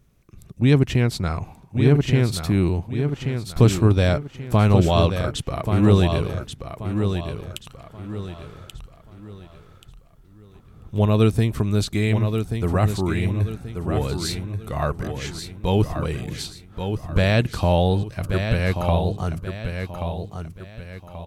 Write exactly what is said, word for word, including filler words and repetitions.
we have a chance now. We, we have, have a chance, chance to we have a chance push for that final wild card spot. We really do. We really do. We really do. One other thing from this game, One other thing the refereeing the was garbage. Both garbage. ways. Both bad calls after bad call after bad call after bad call.